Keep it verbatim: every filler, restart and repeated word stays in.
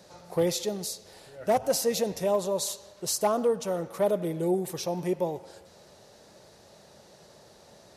questions. That decision tells us the standards are incredibly low for some people.